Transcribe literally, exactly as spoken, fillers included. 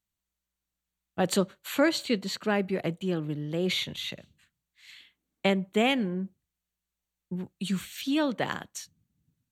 Right? So first you describe your ideal relationship, and then you feel that